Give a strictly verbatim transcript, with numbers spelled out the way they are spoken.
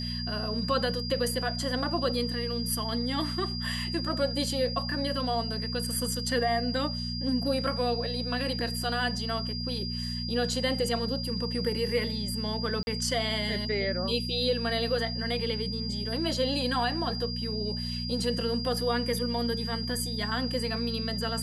uh, un po' da tutte queste parti, cioè sembra proprio di entrare in un sogno e proprio dici ho cambiato mondo, che cosa sta succedendo, in cui proprio quelli magari personaggi, no, che qui in Occidente siamo tutti un po' più per il realismo, quello che c'è nei film, nelle cose, non è che le vedi in giro, invece lì no, è molto più incentrato un po' su, anche sul mondo di fantasia, anche se cammini in mezzo alla